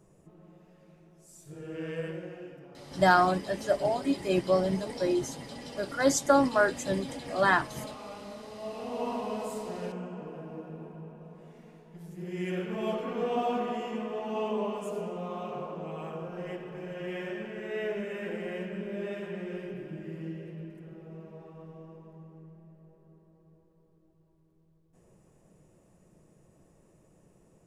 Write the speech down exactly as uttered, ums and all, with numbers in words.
Down at the only table in the place, the crystal merchant laughed.